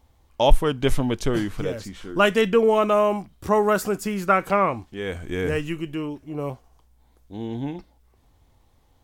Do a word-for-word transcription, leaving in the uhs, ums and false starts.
Offer a different material for yes. that t-shirt. Like they do on um, pro wrestling tees dot com. Yeah, yeah. That you could do, you know. Mm-hmm.